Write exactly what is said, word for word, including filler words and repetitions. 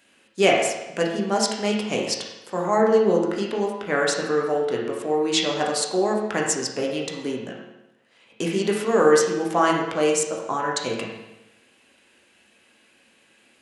Yes, but he must make haste, for hardly will the people of Paris have revolted before we shall have a score of princes begging to lead them. If he defers, he will find the place of honor taken.